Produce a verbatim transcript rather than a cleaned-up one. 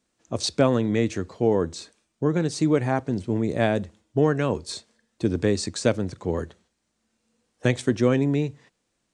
of spelling major chords, we're going to see what happens when we add more notes to the basic seventh chord. Thanks for joining me.